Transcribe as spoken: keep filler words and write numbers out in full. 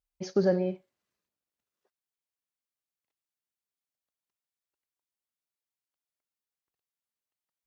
Scusami.